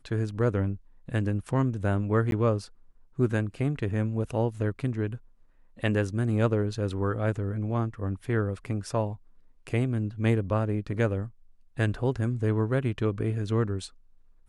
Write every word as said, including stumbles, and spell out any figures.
to his brethren, and informed them where he was, who then came to him with all their kindred, and as many others as were either in want or in fear of king Saul, came and made a body together, and told him they were ready to obey his orders.